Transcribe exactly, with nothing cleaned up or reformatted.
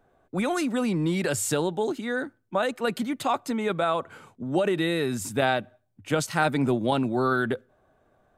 We only really need a syllable here, Mike. Like, could you talk to me about what it is that just having the one word